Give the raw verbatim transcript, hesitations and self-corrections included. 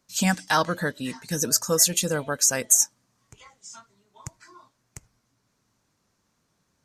Camp Albuquerque because it was closer to their work sites.